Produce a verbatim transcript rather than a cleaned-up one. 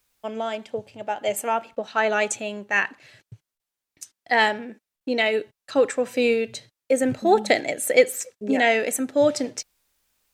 online talking about this. There are people highlighting that, um, you know, cultural food is important. It's, it's you yeah. know, it's important